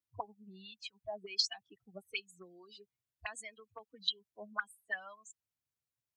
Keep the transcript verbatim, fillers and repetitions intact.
convite, um prazer estar aqui com vocês hoje, trazendo um pouco de informação